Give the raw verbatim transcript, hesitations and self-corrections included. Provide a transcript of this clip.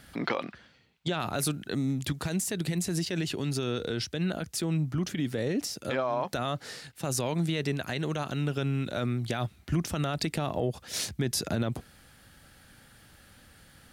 kann. Ja, also ähm, du kannst ja, du kennst ja sicherlich unsere äh, Spendenaktion Blut für die Welt. Ähm, ja. Da versorgen wir den ein oder anderen ähm, ja, Blutfanatiker auch mit einer